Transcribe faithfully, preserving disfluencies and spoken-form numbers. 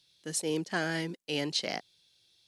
the same time and chat.